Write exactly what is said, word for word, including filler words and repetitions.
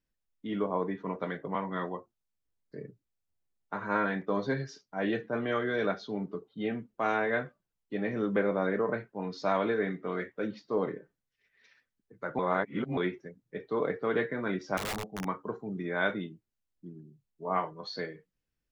y los audífonos también tomaron agua. Sí. Ajá, entonces ahí está el meollo del asunto. ¿Quién paga? ¿Quién es el verdadero responsable dentro de esta historia? Está como ahí, como diste. Esto, esto habría que analizarlo con más profundidad y, y, wow, no sé.